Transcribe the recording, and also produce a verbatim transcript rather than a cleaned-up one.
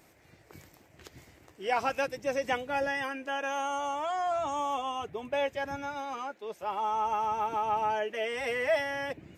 यह दत जैसे जंगल अंदर दुम्बे चरण तुसाड़े